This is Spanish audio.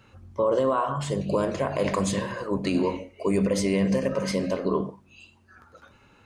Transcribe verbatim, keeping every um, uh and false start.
Por debajo se encuentra el Consejo Ejecutivo, cuyo presidente representa al grupo.